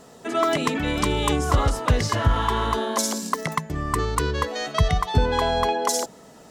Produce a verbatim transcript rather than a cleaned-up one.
Boy, me so special.